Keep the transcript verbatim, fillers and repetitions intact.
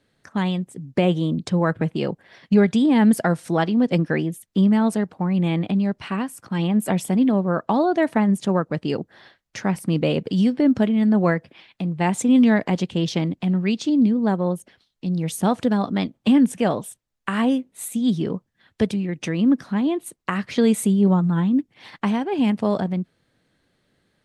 clients begging to work with you. Your D Ms are flooding with inquiries, emails are pouring in, and your past clients are sending over all of their friends to work with you. Trust me, babe, you've been putting in the work, investing in your education, and reaching new levels in your self-development and skills. I see you, but do your dream clients actually see you online? I have a handful of